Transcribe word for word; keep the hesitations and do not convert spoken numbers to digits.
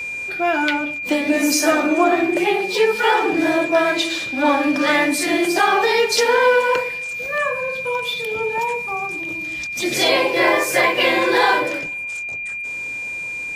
Crowd. Then someone picked you from the bunch. One glance is all it took. Now it's much too late for me to take a second look.